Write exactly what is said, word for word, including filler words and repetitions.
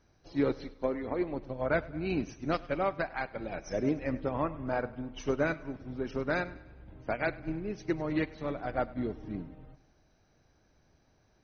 سیاسی کاری های متعارف نیست، اینا خلاف عقل است. در این امتحان مردود شدن، رفوزه شدن فقط این نیست که ما یک سال عقب بیفتیم.